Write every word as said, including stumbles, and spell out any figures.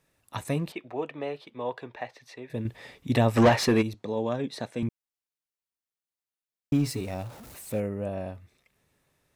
I think it would make it more competitive and you'd have less of these blowouts. I think it's easier for uh,